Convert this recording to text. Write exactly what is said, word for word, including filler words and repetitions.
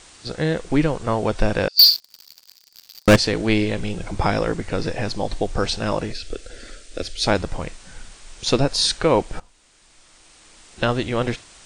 We don't know what that is. When I say we, I mean the compiler, because it has multiple personalities, but that's beside the point. So that scope, now that you understand